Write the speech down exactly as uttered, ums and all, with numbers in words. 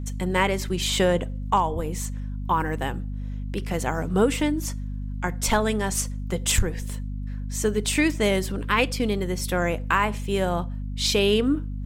and that is we should always honor them because our emotions are telling us the truth. So the truth is, when I tune into this story, I feel shame